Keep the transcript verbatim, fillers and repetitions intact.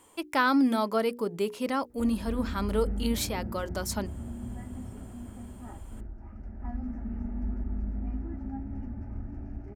काम नगरेको देखेर उनीहरू हाम्रो ईर्ष्या गर्दछन्।